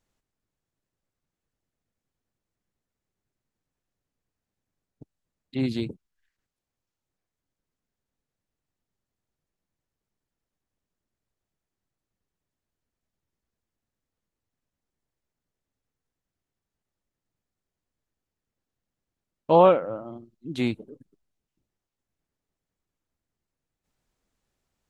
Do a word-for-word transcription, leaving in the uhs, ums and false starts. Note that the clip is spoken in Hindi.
जी जी। और अ, जी।